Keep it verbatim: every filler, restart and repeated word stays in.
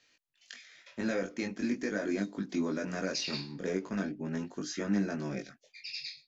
En la vertiente literaria cultivó la narración breve con alguna incursión en la novela.